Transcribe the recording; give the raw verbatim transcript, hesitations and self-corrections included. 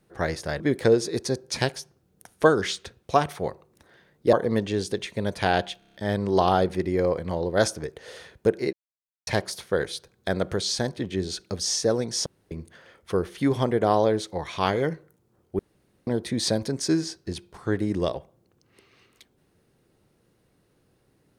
priced item because it's a text-first platform. Yeah, there are images that you can attach and live video and all the rest of it, but it's text first. And the percentages of selling something for a few hundred dollars or higher with one or two sentences is pretty low.